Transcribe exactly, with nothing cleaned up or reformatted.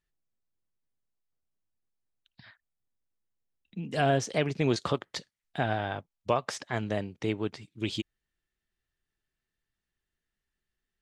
Uh, everything was cooked, uh, boxed, and then they would reheat.